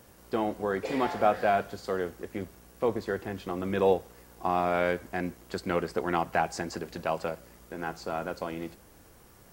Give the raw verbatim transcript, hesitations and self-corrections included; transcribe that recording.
don't worry too much about that. Just sort of, if you focus your attention on the middle uh, and just notice that we're not that sensitive to delta, then that's, uh, that's all you need to